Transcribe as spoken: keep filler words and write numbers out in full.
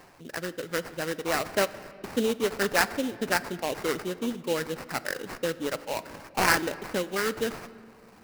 everybody versus everybody else. So it's easier for Jackson, the Jackson Falls Zoo. You have these gorgeous covers. They're beautiful. And so we're just